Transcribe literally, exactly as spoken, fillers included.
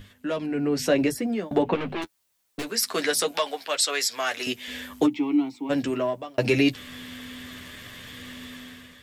lwamnunusa ngesinyombo khona kwisikhundla sokuba ngumphathiswa wezimali uJonas Wandula wabanga ngelithi